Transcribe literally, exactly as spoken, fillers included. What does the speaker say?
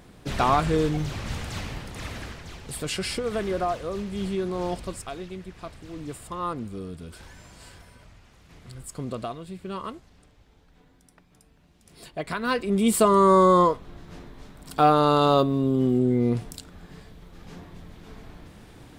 dahin. Es wäre schon schön, wenn ihr da irgendwie hier noch trotz alledem die Patrouille fahren würdet. Jetzt kommt er da natürlich wieder an. Er kann halt in dieser ähm,